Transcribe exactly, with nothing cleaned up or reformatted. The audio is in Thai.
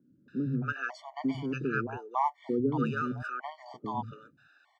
มหาชนนั่นเองหรือว่าตัวย่อของชนนั่นคือตัว